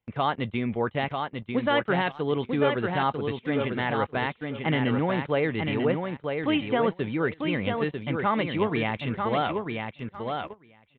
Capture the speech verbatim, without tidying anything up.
caught in a doom vortex? Caught in a doom was vortex? I perhaps a little too over the top with a stringent matter of fact and an annoying player to deal with? Please tell us of your experiences and comment your reactions below.